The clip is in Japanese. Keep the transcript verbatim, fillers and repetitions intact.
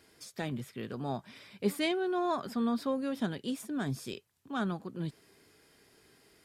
したいんですけれども、 エスエム のその創業者のイースマン氏、まあ、あの